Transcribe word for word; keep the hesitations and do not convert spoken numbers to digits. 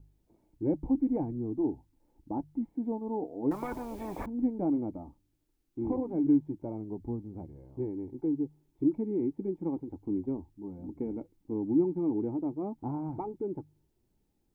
래퍼들이 아니어도 마티스전으로 얼마든지 상생 가능하다. 음. 서로 잘 될 수 있다는 걸 보여준 사례예요. 네네. 그러니까 이제 짐 캐리의 에이스 벤츄라 같은 작품이죠. 뭐예요? 이렇게 그 무명생활 오래 하다가 아. 빵 뜬 작품.